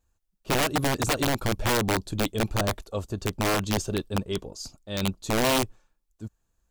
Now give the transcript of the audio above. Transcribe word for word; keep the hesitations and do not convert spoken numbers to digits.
can that even is that even comparable to the impact of the technologies that it enables? And to me, the